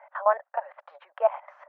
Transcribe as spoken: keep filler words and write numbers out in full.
How on earth did you guess?